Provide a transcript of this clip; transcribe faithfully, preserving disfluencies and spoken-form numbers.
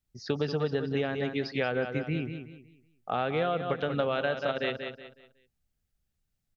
सुबह सुबह जल्दी आने की उसकी आदत ही थी। आ गया और बटन दबा रहा है सारे।